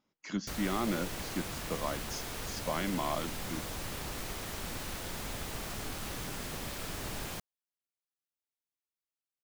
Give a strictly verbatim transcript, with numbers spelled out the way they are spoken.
Christiane ist jetzt bereits zweimal durch